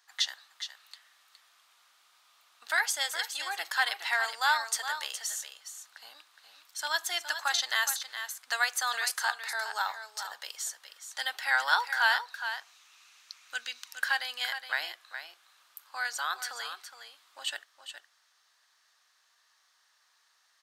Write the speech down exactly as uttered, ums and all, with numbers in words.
action. Versus, Versus if you were to cut it parallel to the base. To the base. Okay? Okay. So let's say if so the question asks, ask, the right cylinder is cut parallel, parallel to the base. To the base. Then a parallel, then a parallel cut, cut would be would cutting, be it, cutting right? it right horizontally, horizontally which would which would